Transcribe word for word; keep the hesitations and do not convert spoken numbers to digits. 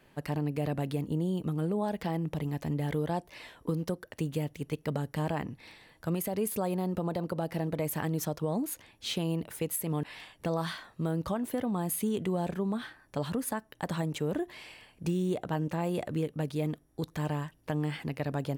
Kebakaran negara bagian ini mengeluarkan peringatan darurat untuk tiga titik kebakaran. Komisaris Layanan Pemadam Kebakaran Pedesaan New South Wales, Shane Fitzsimons, telah mengkonfirmasi dua rumah telah rusak atau hancur di pantai bagian utara tengah negara bagian